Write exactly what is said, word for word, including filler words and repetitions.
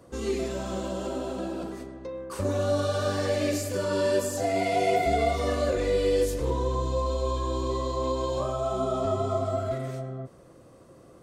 Christ the Savior is born.